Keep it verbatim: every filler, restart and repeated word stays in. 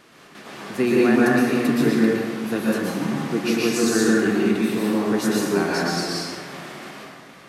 They went in to drink the vessel which was served in beautiful crystal glasses.